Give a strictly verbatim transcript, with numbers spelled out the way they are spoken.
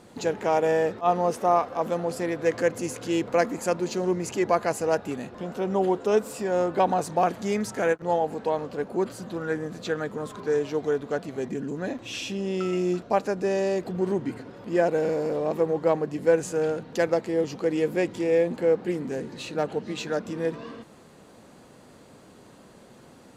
Încercare. Anul ăsta avem o serie de cărți Escape, practic să aduce un room Escape acasă la tine. Printre noutăți, gama Smart Games, care nu am avut-o anul trecut, sunt unele dintre cele mai cunoscute jocuri educative din lume, și partea de cuburi Rubik. Iar avem o gamă diversă, chiar dacă e o jucărie veche, încă prinde și la copii și la tineri.